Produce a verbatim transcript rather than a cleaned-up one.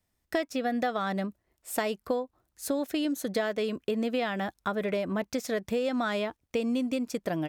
ക ചിവന്ത വാനം, സൈക്കോ, സൂഫിയും സുജാതയും എന്നിവയാണ് അവരുടെ മറ്റ് ശ്രദ്ധേയമായ തെന്നിന്ത്യൻ ചിത്രങ്ങൾ.